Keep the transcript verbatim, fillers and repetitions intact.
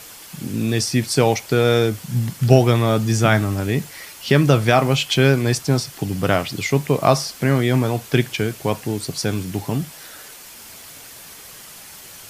не си все още бога на дизайна, нали? Хем да вярваш, че наистина се подобряваш. Защото аз, примерно, имам едно трикче, когато съвсем сдухам.